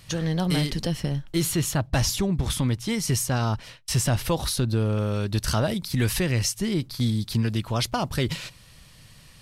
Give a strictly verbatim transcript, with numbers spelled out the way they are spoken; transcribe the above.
John est normal, et, tout à fait. Et c'est sa passion pour son métier, c'est sa, c'est sa force de, de travail qui le fait rester et qui, qui ne le décourage pas. Après,